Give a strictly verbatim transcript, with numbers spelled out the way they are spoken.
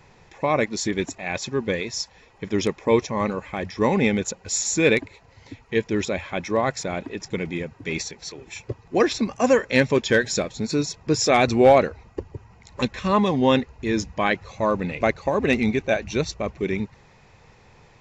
product to see if it's acid or base. If there's a proton or hydronium, it's acidic. If there's a hydroxide, it's going to be a basic solution. What are some other amphoteric substances besides water? A common one is bicarbonate. Bicarbonate, you can get that just by putting